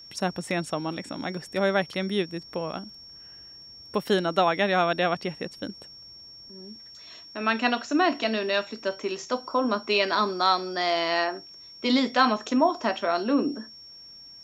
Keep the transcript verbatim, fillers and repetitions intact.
så här på sensommaren liksom. Augusti har ju verkligen bjudit på, på fina dagar. Ja, det har varit jätte, jättefint. Mm. Men man kan också märka nu när jag flyttat till Stockholm att det är en annan, eh, det är lite annat klimat här tror jag än Lund.